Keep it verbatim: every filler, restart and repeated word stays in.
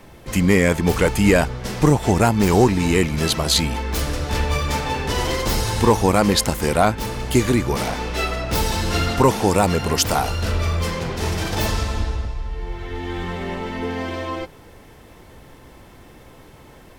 Τη Νέα Δημοκρατία προχωράμε όλοι οι Έλληνες μαζί. Προχωράμε σταθερά και γρήγορα. Προχωράμε μπροστά.